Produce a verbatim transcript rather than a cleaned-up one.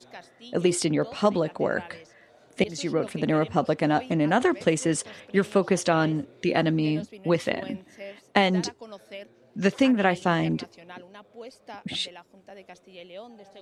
at least in your public work, things you wrote for The New Republic, and, and in other places, you're focused on the enemy within. And the thing that I find